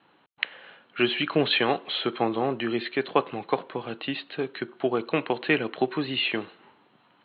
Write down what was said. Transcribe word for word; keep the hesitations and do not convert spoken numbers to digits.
Je suis conscient, cependant, du risque étroitement corporatiste que pourrait comporter la proposition.